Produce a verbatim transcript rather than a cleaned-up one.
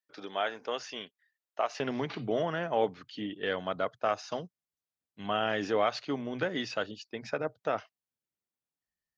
tudo mais. Então, assim, tá sendo muito bom, né? Óbvio que é uma adaptação, mas eu acho que o mundo é isso, a gente tem que se adaptar.